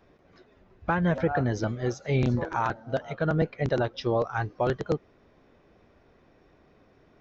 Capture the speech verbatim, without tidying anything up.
Pan-Africanism is aimed at the economic, intellectual and political